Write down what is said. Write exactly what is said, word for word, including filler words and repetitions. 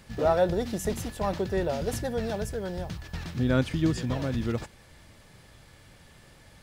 La Reldrick il s'excite sur un côté là, laisse-les venir, laisse-les venir. Mais il a un tuyau, c'est normal, il veut leur...